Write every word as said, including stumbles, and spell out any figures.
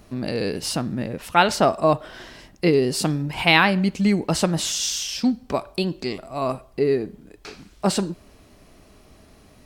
øh, som øh, frelser og øh, som herre i mit liv, og som er super enkel og, øh, og som